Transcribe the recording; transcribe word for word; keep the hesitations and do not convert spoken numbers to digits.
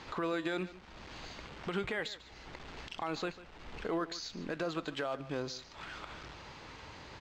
really good. But who cares? Honestly, it works. It does what the job is.